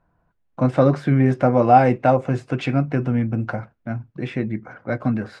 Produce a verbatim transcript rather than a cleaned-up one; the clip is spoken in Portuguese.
Quando falou que os primeiros estavam lá e tal, eu falei assim, tô tirando tempo de me brincar, né? Deixa ele ir, vai com Deus.